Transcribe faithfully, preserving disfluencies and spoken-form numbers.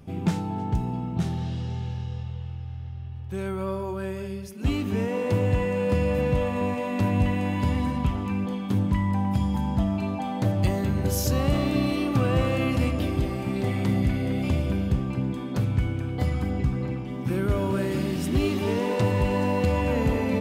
They're always leaving.